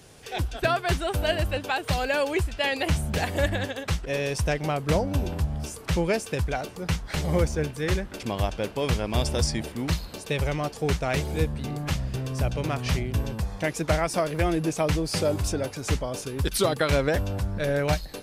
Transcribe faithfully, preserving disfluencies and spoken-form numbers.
Si on peut dire ça de cette façon-là, oui, c'était un accident. euh, c'était avec ma blonde. Pour elle, c'était plate, là. On va se le dire. Là. Je m'en rappelle pas vraiment, c'était assez flou. C'était vraiment trop tight, là, puis ça n'a pas marché. Là. Quand ses parents sont arrivés, on est descendus au sol, puis c'est là que ça s'est passé. Es-tu encore avec? Euh, ouais.